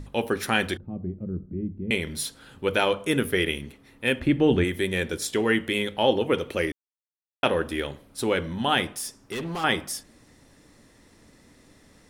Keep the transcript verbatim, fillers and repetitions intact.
or for trying to copy other big games without innovating, and people leaving and the story being all over the place. That ordeal. So it might, it might